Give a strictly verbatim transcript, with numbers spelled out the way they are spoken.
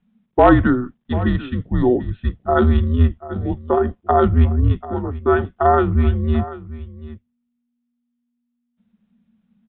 Spider, il est chiquillon, ici araignée, montagne, araignée, montagne, araignée.